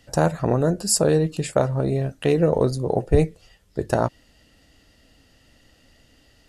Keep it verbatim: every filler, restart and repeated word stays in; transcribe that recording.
قطر همانند سایر کشورهای غیر عضو اوپک به تعهد